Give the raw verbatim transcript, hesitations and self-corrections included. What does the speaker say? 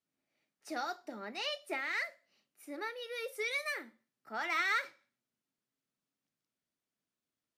ちょっとお姉ちゃん、つまみ食いするな、こら。